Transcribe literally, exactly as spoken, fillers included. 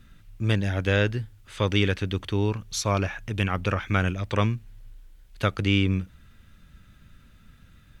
من إعداد فضيلة الدكتور صالح بن عبد الرحمن الأطرم. تقديم